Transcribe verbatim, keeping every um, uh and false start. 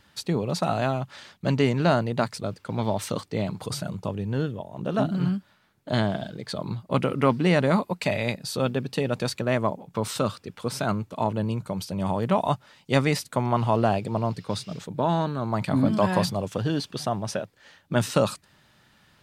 Stod det så här, ja, men din lön i dagsläget kommer vara fyrtioen procent av din nuvarande lön. Mm. Eh, liksom. Och då, då blir det okej, okay, så det betyder att jag ska leva på fyrtio procent av den inkomsten jag har idag. Ja visst kommer man ha lägre, man har inte kostnader för barn och man kanske mm, inte har kostnader för hus på samma sätt. Men fyrtio